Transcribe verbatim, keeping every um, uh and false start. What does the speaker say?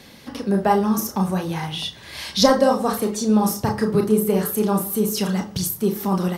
me balance en voyage. J'adore voir cet immense paquebot désert s'élancer sur la piste et fendre la